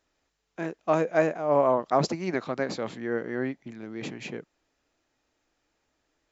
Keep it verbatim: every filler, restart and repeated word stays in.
I I I oh I was thinking in the context of you're you're in a relationship.